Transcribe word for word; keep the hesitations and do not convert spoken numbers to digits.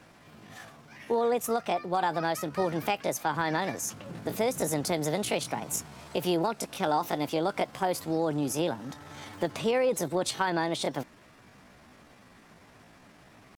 Well, let's look at what are the most important factors for homeowners. The first is in terms of interest rates. If you want to kill off, and if you look at post-war New Zealand, the periods of which home ownership